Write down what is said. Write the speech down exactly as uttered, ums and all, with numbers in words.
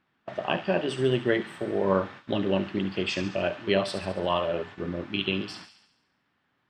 The iPad is really great for one-to-one communication, but we also have a lot of remote meetings.